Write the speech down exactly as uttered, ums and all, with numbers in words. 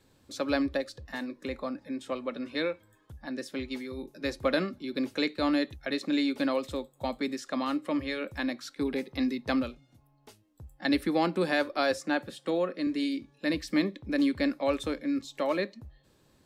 Sublime Text and click on install button here, and this will give you this button. You can click on it. Additionally, you can also copy this command from here and execute it in the terminal. And if you want to have a Snap Store in the Linux Mint, then you can also install it.